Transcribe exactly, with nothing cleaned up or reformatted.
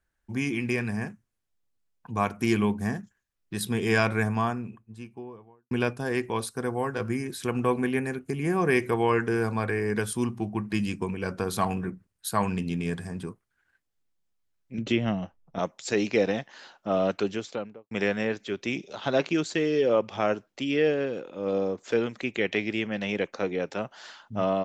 भी इंडियन हैं, भारतीय लोग हैं, जिसमें ए आर रहमान जी को अवार्ड मिला था, एक ऑस्कर अवार्ड अभी स्लम डॉग मिलियनेयर के लिए, और एक अवार्ड हमारे रसूल पुकुट्टी जी को मिला था, साउंड साउंड इंजीनियर हैं जो। जी हाँ, आप सही कह रहे हैं। अ, तो जो स्लम डॉग मिलियनेयर जो थी, हालांकि उसे अ, भारतीय अ, फिल्म की कैटेगरी में नहीं रखा गया था।